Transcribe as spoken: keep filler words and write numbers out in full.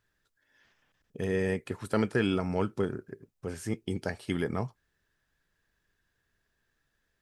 eh, que justamente el amor pues, pues es in- intangible, ¿no?